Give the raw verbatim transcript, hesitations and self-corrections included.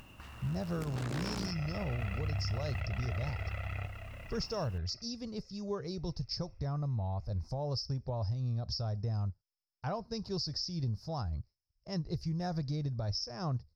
never really know what it's like to be a bat. For starters, even if you were able to choke down a moth and fall asleep while hanging upside down, I don't think you'll succeed in flying. And if you navigated by sound,